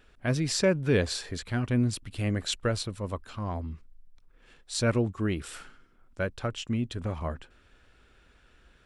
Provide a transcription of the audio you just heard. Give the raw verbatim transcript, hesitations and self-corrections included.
As he said this, his countenance became expressive of a calm, settled grief that touched me to the heart.